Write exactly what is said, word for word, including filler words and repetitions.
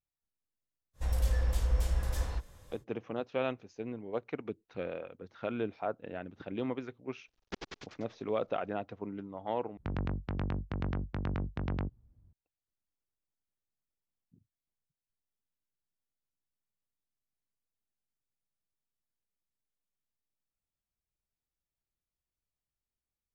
التليفونات فعلا في السن المبكر بت بتخلي الحد، يعني بتخليهم ما بيذاكروش، وفي نفس الوقت قاعدين على التليفون ليل نهار.